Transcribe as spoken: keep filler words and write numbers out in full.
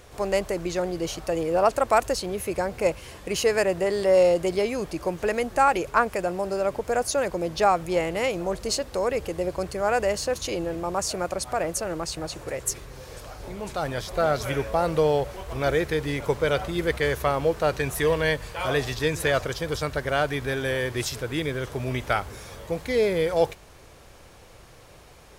rispondente ai bisogni dei cittadini. Dall'altra parte significa anche ricevere delle, degli aiuti complementari anche dal mondo della cooperazione, come già avviene in molti settori e che deve continuare ad esserci nella massima trasparenza e nella massima sicurezza. In montagna si sta sviluppando una rete di cooperative che fa molta attenzione alle esigenze a trecentosessanta gradi delle, dei cittadini e delle comunità. Con che occhi